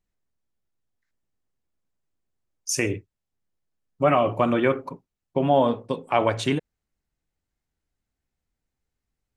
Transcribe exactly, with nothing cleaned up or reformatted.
Sí. Bueno, cuando yo co- como to- aguachile,